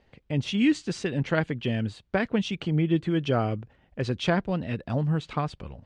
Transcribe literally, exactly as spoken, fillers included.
And she used to sit in traffic jams back when she commuted to a job as a chaplain at Elmhurst Hospital.